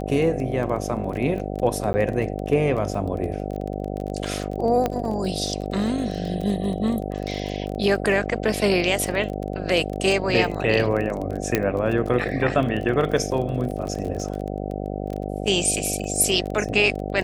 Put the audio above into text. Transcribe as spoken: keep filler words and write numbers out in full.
qué día vas a morir o saber de qué vas a morir? Uy, mm, yo creo que preferiría saber de qué voy a ¿De qué morir. voy a morir? Sí, ¿verdad? Yo creo que yo también. Yo creo que es todo muy fácil eso. Sí, sí, sí, sí, Sí. porque, bueno,